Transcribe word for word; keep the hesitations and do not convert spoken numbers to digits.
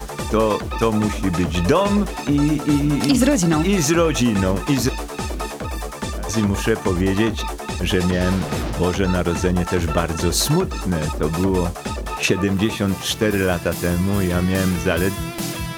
to, to musi być dom i... I, I z rodziną. I z rodziną. I z... Muszę powiedzieć, że miałem Boże Narodzenie też bardzo smutne. To było siedemdziesiąt cztery lata temu. Ja miałem zaledwie